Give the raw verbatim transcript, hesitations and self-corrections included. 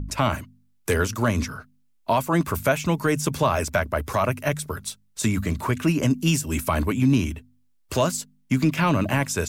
time, there's Grainger, offering professional-grade supplies backed by product experts so you can quickly and easily find what you need. Plus, you can count on access